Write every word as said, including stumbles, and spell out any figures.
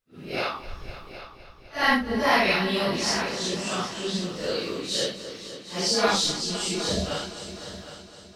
但不代表你有以下的症状就是你得了忧郁症，还是要实际去诊断。